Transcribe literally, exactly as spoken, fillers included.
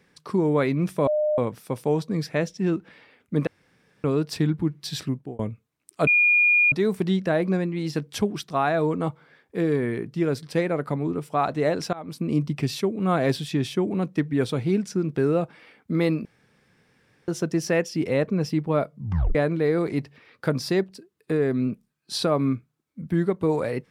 kurver inden for, for forskningshastighed, men der er noget tilbudt til slutbrugeren. Og det er jo fordi, der er ikke nødvendigvis er to streger under øh, de resultater, der kommer ud derfra. Det er alt sammen sådan indikationer og associationer. Det bliver så hele tiden bedre, men så det sats i atten at sige, prøv at gerne lave et koncept, øh, som bygger på, at